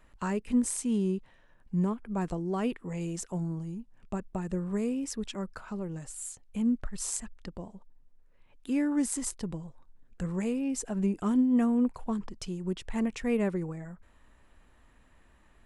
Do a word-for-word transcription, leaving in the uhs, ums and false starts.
I can see not by the light rays only, but by the rays which are colorless, imperceptible, irresistible, the rays of the unknown quantity which penetrate everywhere.